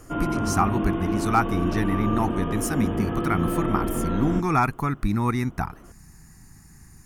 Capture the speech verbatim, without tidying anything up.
Quindi, salvo per degli isolati in genere innocui addensamenti che potranno formarsi lungo l'arco alpino orientale.